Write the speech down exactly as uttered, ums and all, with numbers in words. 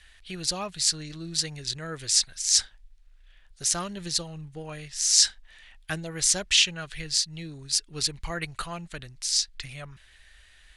He was obviously losing his nervousness. The sound of his own voice and the reception of his news was imparting confidence to him.